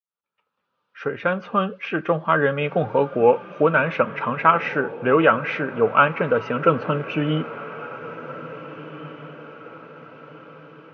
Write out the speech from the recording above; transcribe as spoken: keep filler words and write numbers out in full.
水山村是中华人民共和国湖南省长沙市浏阳市永安镇的行政村之一。